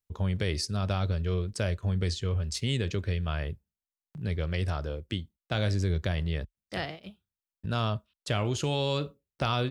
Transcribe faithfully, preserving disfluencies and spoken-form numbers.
Coinbase， 那大家可能就在 Coinbase 就很轻易的就可以买那个 Meta 的币，大概是这个概念。对，那假如说大家